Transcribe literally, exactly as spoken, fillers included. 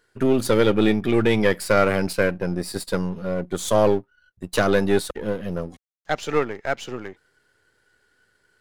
tools available, including X R handset and the system uh, to solve the challenges. Uh, you know. Absolutely, absolutely.